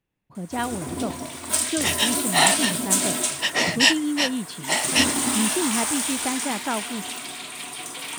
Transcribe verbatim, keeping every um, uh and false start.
何家稳重就已经是男性的三倍，不定因为疫情，女性还必须担下照顾